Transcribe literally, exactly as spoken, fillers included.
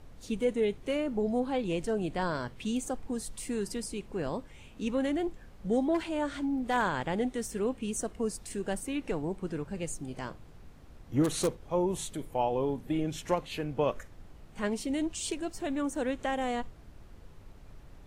기대될 때 뭐뭐 할 예정이다, be supposed to 쓸 수 있고요. 이번에는 뭐뭐 해야 한다 라는 뜻으로 be supposed to가 쓰일 경우 보도록 하겠습니다. You're supposed to follow the instruction book. 당신은 취급 설명서를 따라야